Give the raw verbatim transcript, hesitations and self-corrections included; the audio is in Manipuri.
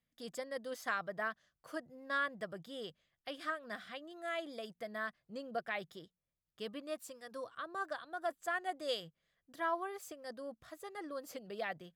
ꯀꯤꯆꯟ ꯑꯗꯨ ꯁꯥꯕꯗ ꯈꯨꯠ ꯅꯥꯟꯗꯕꯒꯤ ꯑꯩꯍꯥꯛꯅ ꯍꯥꯏꯅꯤꯡꯉꯥꯏ ꯂꯩꯇꯅ ꯅꯤꯡꯕ ꯀꯥꯏꯈꯤ ꯫ ꯀꯦꯕꯤꯅꯦꯠꯁꯤꯡ ꯑꯗꯨ ꯑꯃꯒ ꯑꯃꯒ ꯆꯥꯟꯅꯗꯦ, ꯗ꯭ꯔꯥꯋꯔꯁꯤꯡ ꯑꯗꯨ ꯐꯖꯅ ꯂꯣꯟꯁꯤꯟꯕ ꯌꯥꯗꯦ,